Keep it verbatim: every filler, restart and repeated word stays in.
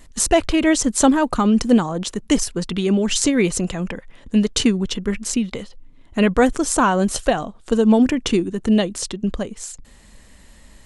The spectators had somehow come to the knowledge that this was to be a more serious encounter than the two which had preceded it, and a breathless silence fell for the moment or two that the knights stood in place.